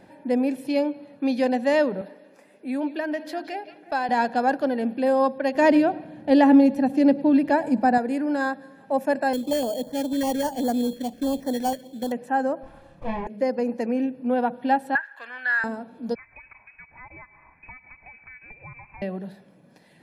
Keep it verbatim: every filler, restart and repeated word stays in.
de mil cien millones de euros y un plan de choque para acabar con el empleo precario en las administraciones públicas y para abrir una oferta de empleo extraordinaria en la Administración General del Estado de veinte mil nuevas plazas con una dotación de euros.